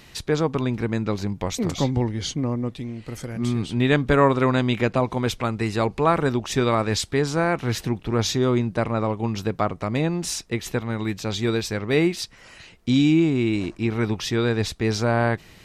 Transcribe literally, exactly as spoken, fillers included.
despesa o per l'increment dels impostos? Com vulguis, no, no tinc preferències. Anirem per ordre una mica tal com es planteja el pla: reducció de la despesa, reestructuració interna d'alguns departaments, externalització de serveis i, i reducció de despesa